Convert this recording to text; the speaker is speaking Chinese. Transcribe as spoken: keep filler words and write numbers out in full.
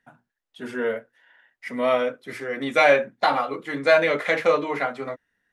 就是什么，就是你在大马路，就你在那个开车的路上就能